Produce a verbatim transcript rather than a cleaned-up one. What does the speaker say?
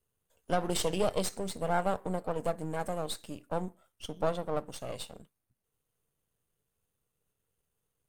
La bruixeria és considerada una qualitat innata dels qui hom suposa que la posseeixen.